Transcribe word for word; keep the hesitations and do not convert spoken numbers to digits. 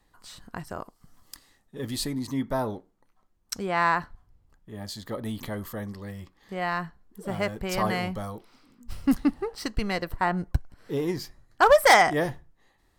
I thought. Have you seen his new belt? Yeah. Yeah, so he's got an eco-friendly. Yeah, it's a uh, hippie, title isn't he? Belt. Should be made of hemp. It is. Oh, is it? Yeah.